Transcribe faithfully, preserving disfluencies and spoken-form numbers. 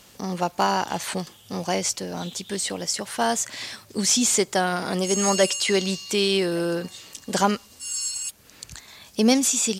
on va pas à fond, on reste un petit peu sur la surface. Aussi, c'est un, un événement d'actualité euh, drame. Et même si c'est